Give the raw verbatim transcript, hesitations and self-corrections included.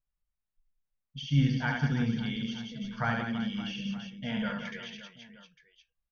She is actively engaged in private mediation and arbitration.